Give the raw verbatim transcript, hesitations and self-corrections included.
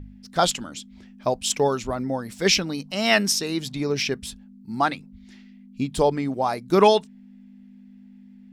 customers, helps stores run more efficiently, and saves dealerships money. He told me why good old